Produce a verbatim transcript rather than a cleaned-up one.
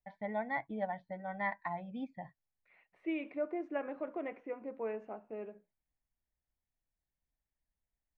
Barcelona y de Barcelona a Ibiza. Sí, creo que es la mejor conexión que puedes hacer.